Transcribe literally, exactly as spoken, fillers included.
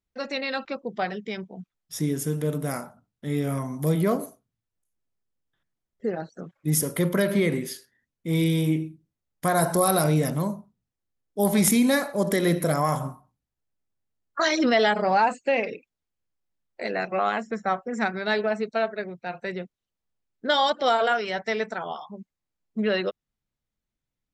Algo tiene lo que ocupar el tiempo. Sí, eso es verdad. Eh, um, ¿voy yo? Sí, basta. Listo. ¿Qué prefieres? Eh, para toda la vida, ¿no? ¿Oficina o teletrabajo? Ay, me la robaste. Me la robaste. Estaba pensando en algo así para preguntarte yo. No, toda la vida teletrabajo. Yo digo,